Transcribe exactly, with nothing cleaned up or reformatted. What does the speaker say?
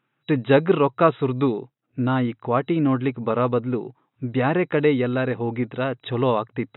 ಜಗ್ ರೊಕ್ಕಾ ಸುರ್ದು ನಾ ಈ ಕ್ವಾಟಿ ನೋಡ್ಲಿಕ್ ಬರ ಬದ್ಲು ಬ್ಯಾರೆ ಕಡೆ ಯಲ್ಲಾರೆ ಹೋಗಿದ್ರ ಛೊಲೋ ಆಗ್ತಿತ್ತು.